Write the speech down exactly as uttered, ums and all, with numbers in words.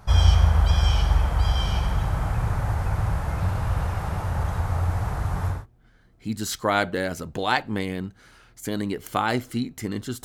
He's described as a black man standing at five feet ten inches